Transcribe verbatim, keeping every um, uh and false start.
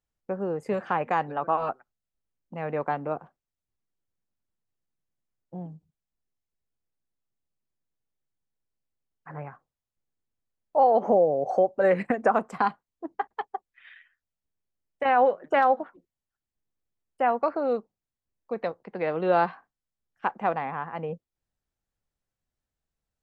ก็คือชื่อคล้ายกันแล้วก็แนวเดียวกันด้วยอืมอะไรอ่ะโอ้โหครบเลยจอจานแจวแจวแจวก็คือก๋วยเตี๋ยวก๋วยเตี๋ยวเรือค่ะแถวไหนคะอันนี้